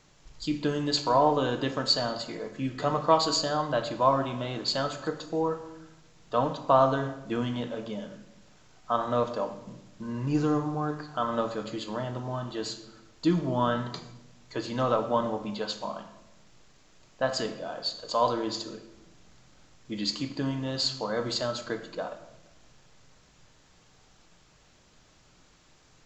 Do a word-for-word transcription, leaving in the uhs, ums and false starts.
Keep doing this for all the different sounds here. If you come across a sound that you've already made a sound script for, don't bother doing it again. I don't know if they'll neither of them work. I don't know if you'll choose a random one. Just do one, because you know that one will be just fine. That's it, guys. That's all there is to it. You just keep doing this for every sound script you got.